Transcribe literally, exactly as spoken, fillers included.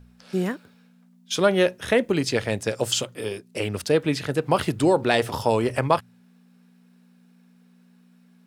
Ja. Zolang je geen politieagenten, of zo, uh, één of twee politieagenten hebt, mag je door blijven gooien en mag